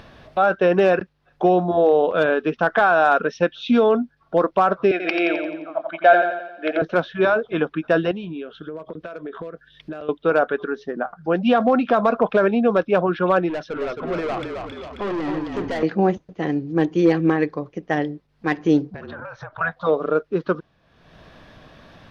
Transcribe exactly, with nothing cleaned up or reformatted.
va a tener como eh, destacada recepción por parte de un hospital de nuestra ciudad, el Hospital de Niños. Lo va a contar mejor la doctora Petrucela. Buen día, Mónica. Marcos Clavelino, Matías Bongiovanni la saluda. ¿Cómo le va? Hola, ¿qué tal? ¿Cómo están? Matías, Marcos, ¿qué tal? Martín. Muchas gracias por esto. esto